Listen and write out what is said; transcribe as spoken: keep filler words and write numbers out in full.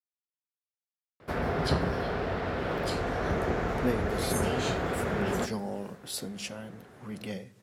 Play the song from Jean Sunshine Reggae.